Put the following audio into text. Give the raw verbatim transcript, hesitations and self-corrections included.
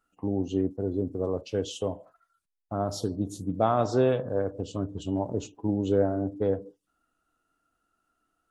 esclusi per esempio dall'accesso a servizi di base, eh, persone che sono escluse anche